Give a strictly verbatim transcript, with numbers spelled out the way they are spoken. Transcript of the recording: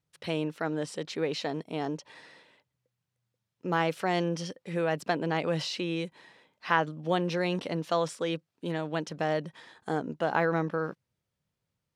pain from this situation. And my friend who I'd spent the night with, she had one drink and fell asleep, you know, went to bed. Um, but I remember